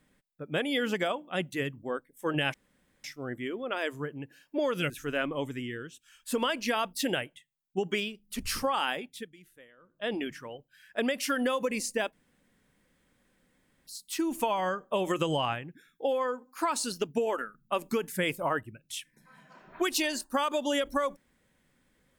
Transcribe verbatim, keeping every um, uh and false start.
But many years ago, I did work for National Review, and I have written more than for them over the years. So my job tonight will be to try to be fair and neutral and make sure nobody steps too far over the line or crosses the border of good faith argument, which is probably appropriate